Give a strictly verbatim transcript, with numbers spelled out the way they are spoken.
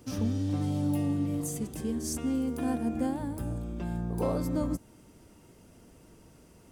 Шумные улицы, тесные города, воздух